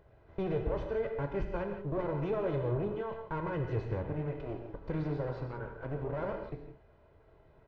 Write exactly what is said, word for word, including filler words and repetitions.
I de postre, aquest any Guardiola i Mourinho a Manchester. Tenim aquí tres dies a la setmana. Anem borrada? Sí.